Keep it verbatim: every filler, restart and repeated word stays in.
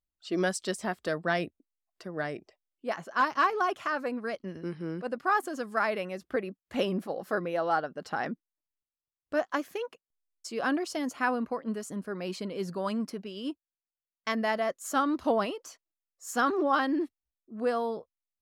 She must just have to write to write. Yes, I, I like having written, mm-hmm. but the process of writing is pretty painful for me a lot of the time. But I think she understands how important this information is going to be, and that at some point, someone will